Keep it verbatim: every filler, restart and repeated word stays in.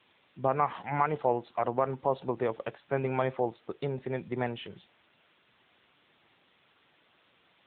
Banach manifolds are one possibility of extending manifolds to infinite dimensions.